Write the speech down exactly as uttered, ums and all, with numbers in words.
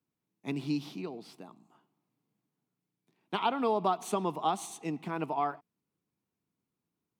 and he heals them. Now, I don't know about some of us in kind of our